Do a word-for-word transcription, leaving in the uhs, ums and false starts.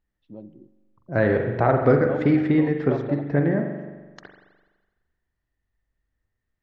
مش بجيب. ايوه، انت عارف بقى، في لو في لو نيد فور سبيد اشتغل. تانية.